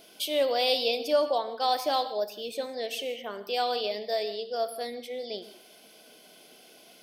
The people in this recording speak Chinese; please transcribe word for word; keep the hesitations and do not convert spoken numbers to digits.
是为研究广告效果提升的市场调研的一个分支领域。